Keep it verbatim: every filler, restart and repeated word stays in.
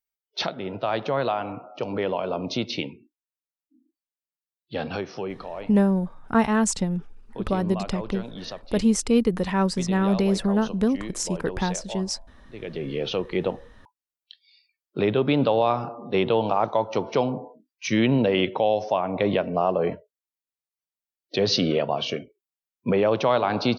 七年大災難仲未來臨之前，人去悔改。No, I asked him, replied the detective, but he stated that houses nowadays were not built with secret passages. 呢個就係耶穌基督嚟到邊度啊？嚟到雅各族中轉離過犯嘅人那裏。這是耶和華說：未有災難之前，